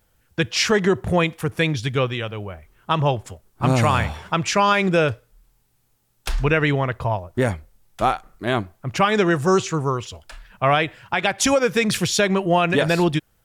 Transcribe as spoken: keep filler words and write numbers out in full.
the trigger point for things to go the other way. I'm hopeful. I'm trying. I'm trying the, whatever you want to call it. Yeah. Uh, yeah. I'm trying the reverse reversal. All right. I got two other things for segment one, yes. and then we'll do